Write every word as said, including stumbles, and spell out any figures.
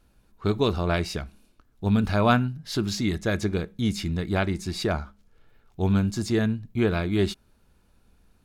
回过头来想，我们台湾是不是也在这个疫情的压力之下，我们之间越来越